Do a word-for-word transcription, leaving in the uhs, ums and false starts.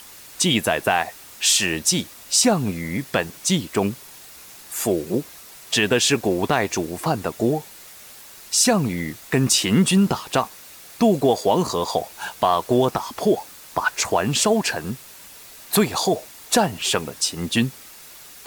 记载在《史记·项羽本纪》中。釜指的是古代煮饭的锅。项羽跟秦军打仗，渡过黄河后，把锅打破，把船烧沉，最后战胜了秦军。